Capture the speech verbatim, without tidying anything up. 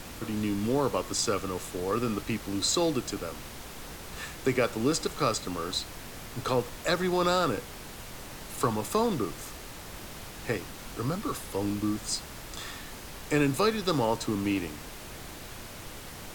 He knew more about the seven oh four than the people who sold it to them. They got the list of customers and called everyone on it from a phone booth. Hey, remember phone booths? And invited them all to a meeting.